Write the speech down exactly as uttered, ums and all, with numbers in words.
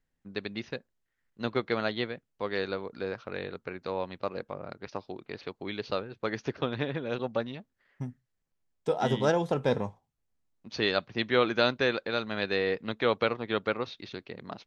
independice. No creo que me la lleve, porque le, le dejaré el perrito a mi padre para que, está, ju- que se jubile, ¿sabes? Para que esté con él, la compañía. Tu- ¿A tu padre Y le gusta el perro? sí, al principio literalmente era el meme de no quiero perros, no quiero perros, y soy el que más